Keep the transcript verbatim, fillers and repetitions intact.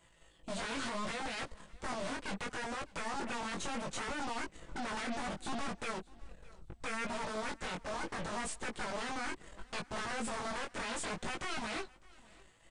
या हंगामात पुन्हा कीटकांना ताप देण्याच्या विचाराने मला धडकी भरते. त्या भारीला कापून उद्ध्वस्त केल्याने आपल्याला झालेला त्रास आठवतोय ना?